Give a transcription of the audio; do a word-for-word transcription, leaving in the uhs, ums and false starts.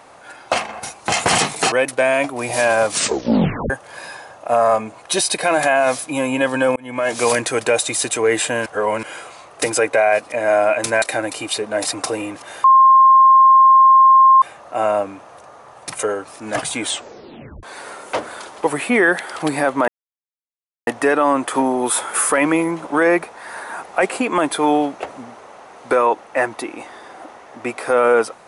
red bag we have um, just to kind of have, you know, you never know when you might go into a dusty situation or when things like that, uh, and that kind of keeps it nice and clean um, for next use. Over here we have my Dead On Tools framing rig. I keep my tool belt empty because